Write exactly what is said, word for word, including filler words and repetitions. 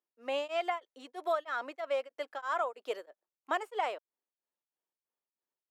മേലാൽ ഇതുപോലെ അമിത വേഗത്തിൽ കാർ ഓടിക്കരുത്, മനസ്സിലായോ?